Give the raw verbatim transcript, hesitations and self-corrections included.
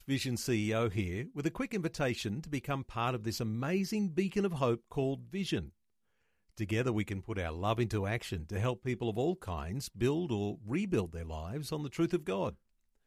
Vision C E O here with a quick invitation to become part of this amazing beacon of hope called Vision. Together we can put our love into action to help people of all kinds build or rebuild their lives on the truth of God.